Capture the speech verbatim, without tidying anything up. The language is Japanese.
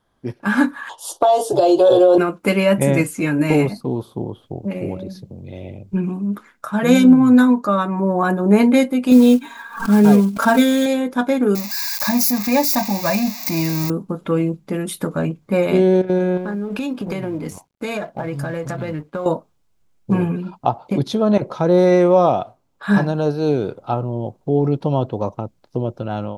スパイスがいろいろ乗ってるやつでね。すよね。そうそうそうそう、そうでえーすよね。うん、カレーもうん。なんかもうあの年齢的にあはい。のカレー食べる回数増やした方がいいっていうことを言ってる人がいえて、あー、の元気出るんでそうなんだ。すって、やっあ、ぱりカ本レー食べ当に。ると。うそう。ん。あ、うで、ちはね、カレーは必はい。ず、あの、ホールトマトがカットトマトのあの、